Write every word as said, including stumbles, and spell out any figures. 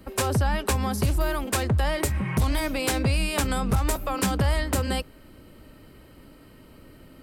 Posar como si fuera un cuartel, un Airbnb o nos vamos pa' un hotel donde